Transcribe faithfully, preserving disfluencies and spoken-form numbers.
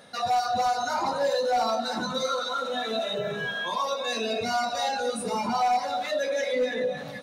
बाबा लहरे दा मेहमान ओ मेरे बाबे नू सहार मिल गई है।